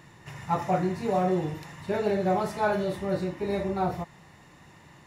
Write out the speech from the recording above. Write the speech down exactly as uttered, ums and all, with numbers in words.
అప్పటి నుంచి వాడు చేతులకి నమస్కారం చేసుకునే శక్తి లేకుండా